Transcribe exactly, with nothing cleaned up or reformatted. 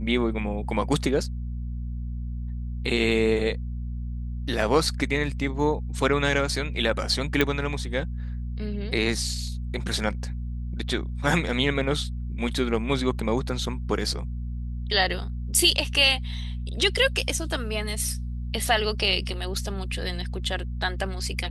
vivo y como, como acústicas, eh, la voz que tiene el tipo fuera de una grabación y la pasión que le pone a la música Ujú. es impresionante. De hecho, a mí, a mí al menos, muchos de los músicos que me gustan son por eso. Claro. Sí, es que yo creo que eso también es, es algo que, que me gusta mucho de no escuchar tanta música